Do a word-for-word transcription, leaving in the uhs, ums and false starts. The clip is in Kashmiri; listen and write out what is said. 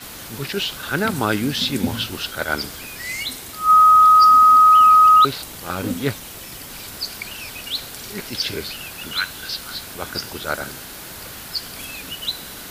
بہٕ چھُس ہنا مایوسی محسوس کران أسۍ واریاہ تہِ چھِ أسۍ وقت گُزاران